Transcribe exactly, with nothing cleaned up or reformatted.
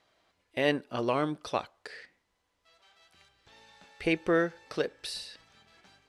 An alarm clock. Paper clips.